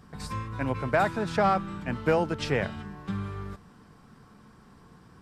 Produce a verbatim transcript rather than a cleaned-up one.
And we'll come back to the shop and build a chair.